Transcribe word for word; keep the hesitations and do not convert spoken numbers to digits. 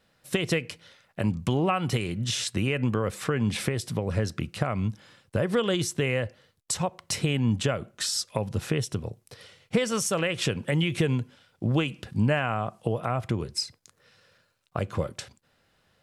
pathetic and blunt edge the Edinburgh Fringe Festival has become, they've released their top ten jokes of the festival. Here's a selection, and you can weep now or afterwards. I quote,